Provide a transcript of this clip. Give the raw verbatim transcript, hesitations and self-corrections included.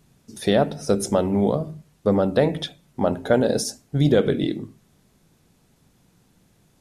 Pferd setzt man nur, wenn man denkt, man könne es wiederbeleben.